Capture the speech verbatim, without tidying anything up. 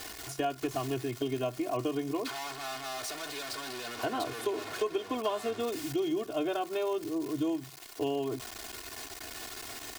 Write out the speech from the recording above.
सियाग के सामने से निकल के जाती है, आउटर रिंग रोड। हाँ हाँ हाँ समझ गया समझ गया है ना। तो तो बिल्कुल वहाँ से जो जो यूट, अगर आपने वो जो वो